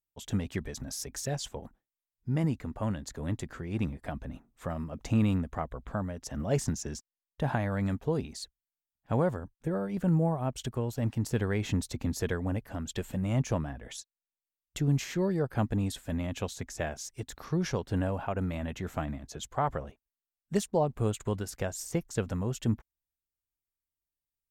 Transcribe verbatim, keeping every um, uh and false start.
To make your business successful. Many components go into creating a company, from obtaining the proper permits and licenses to hiring employees. However, there are even more obstacles and considerations to consider when it comes to financial matters. To ensure your company's financial success, it's crucial to know how to manage your finances properly. This blog post will discuss six of the most important